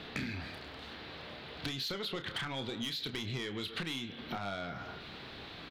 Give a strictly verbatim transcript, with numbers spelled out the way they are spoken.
the service worker panel that used to be here was pretty uh,